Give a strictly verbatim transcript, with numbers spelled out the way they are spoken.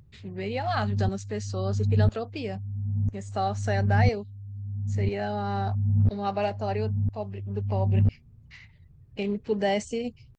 Viveria lá, ajudando as pessoas e filantropia. E só, só ia dar eu. Seria uma- um laboratório pobre- do pobre. Quem me pudesse